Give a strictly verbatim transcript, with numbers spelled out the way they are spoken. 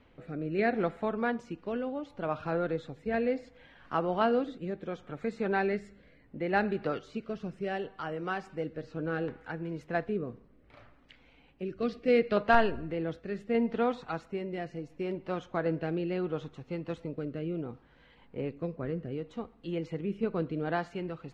familiar lo forman psicólogos, trabajadores sociales, abogados y otros profesionales del ámbito psicosocial, además del personal administrativo. El coste total de los tres centros asciende a seiscientos cuarenta mil euros ochocientos cincuenta y uno con cuarenta y ocho y el servicio continuará siendo gestionado